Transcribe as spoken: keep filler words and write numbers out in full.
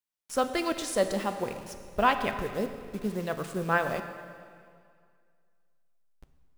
Something which is said to have wings, but I can't prove it, because they never flew my way.